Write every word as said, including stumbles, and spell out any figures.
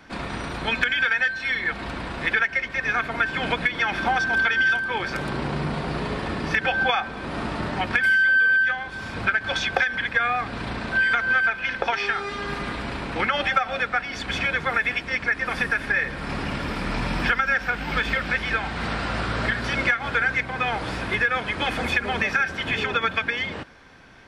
Compte tenu de la nature et de la qualité des informations recueillies en France contre les mises en cause. C'est pourquoi, en prévision de l'audience de la Cour suprême bulgare du vingt-neuf avril prochain, au nom du barreau de Paris, soucieux de voir la vérité éclater dans cette affaire, je m'adresse à vous, Monsieur le Président, ultime garant de l'indépendance et dès lors du bon fonctionnement des institutions de votre pays,